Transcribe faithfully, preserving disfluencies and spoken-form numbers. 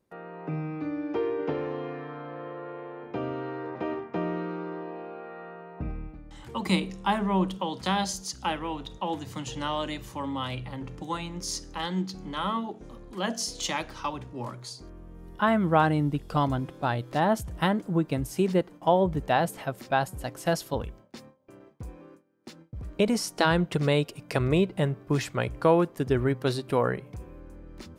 Okay, I wrote all tests, I wrote all the functionality for my endpoints, and now let's check how it works. I'm running the command pytest, and we can see that all the tests have passed successfully. It is time to make a commit and push my code to the repository.